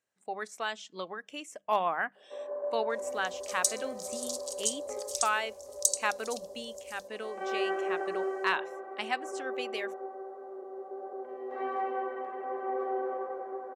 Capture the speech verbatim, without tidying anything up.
forward slash lowercase r forward slash capital D eight five capital B capital J capital F. I have a survey there.